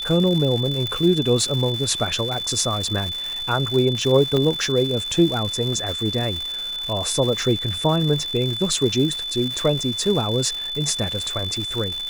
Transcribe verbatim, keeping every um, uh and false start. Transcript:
Colonel Milman included us among the special exercise men, and we enjoyed the luxury of two outings every day, our solitary confinement being thus reduced to twenty-two hours instead of twenty-three.